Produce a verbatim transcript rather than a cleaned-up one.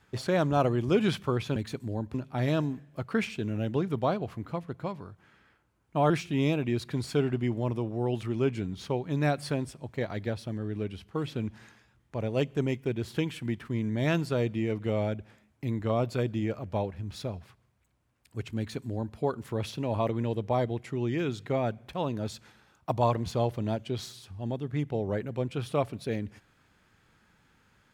I say I'm not a religious person makes it more important. I am a Christian, and I believe the Bible from cover to cover. Now, Christianity is considered to be one of the world's religions. So in that sense, okay, I guess I'm a religious person, but I like to make the distinction between man's idea of God and God's idea about himself, which makes it more important for us to know. How do we know the Bible truly is God telling us about himself and not just some other people writing a bunch of stuff and saying,